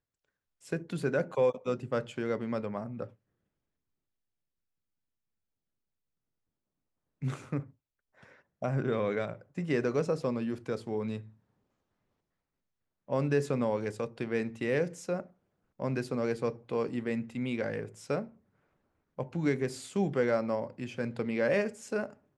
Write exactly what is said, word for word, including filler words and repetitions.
Se tu sei d'accordo, ti faccio io la prima domanda. Allora, ti chiedo cosa sono gli ultrasuoni? Onde sonore sotto i venti Hz, onde sonore sotto i ventimila Hz, oppure che superano i centomila Hz,